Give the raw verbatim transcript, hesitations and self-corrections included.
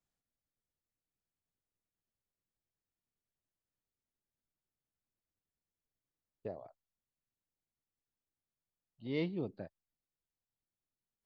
क्या बात, ये ही होता है।